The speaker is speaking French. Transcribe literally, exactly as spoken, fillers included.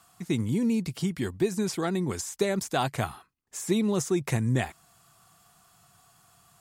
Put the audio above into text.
Everything you need to keep your business running with Stamps dot com. Seamlessly connect.